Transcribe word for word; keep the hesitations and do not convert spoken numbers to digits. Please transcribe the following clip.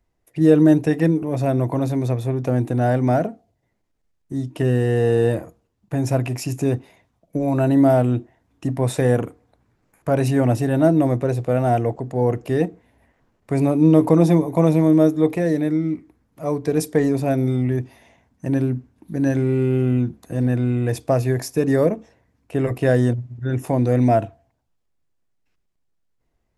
fielmente que, o sea, no conocemos absolutamente nada del mar y que pensar que existe un animal tipo ser parecido a una sirena no me parece para nada loco porque pues no, no conocemos, conocemos más lo que hay en el outer space, o sea, en el, en el, en el, en el espacio exterior que lo que hay en el fondo del mar.